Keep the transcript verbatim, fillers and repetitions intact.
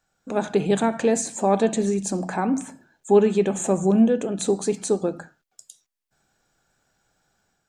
brachte Herakles, forderte sie zum Kampf, wurde jedoch verwundet und zog sich zurück.